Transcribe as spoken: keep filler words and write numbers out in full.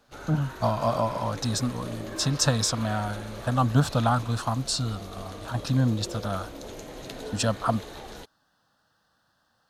Mm. Og, og, og, og det er sådan et tiltag, som er, handler om løfter langt ud i fremtiden. Og vi har en klimaminister, der, synes jeg,